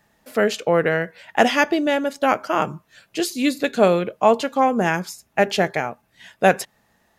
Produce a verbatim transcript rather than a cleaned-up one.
first order at happy mammoth dot com. Just use the code AltarCallMaths at checkout. That's